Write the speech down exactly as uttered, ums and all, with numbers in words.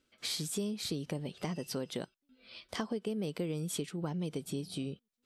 时间是一个伟大的作者，他会给每个人写出完美的结局，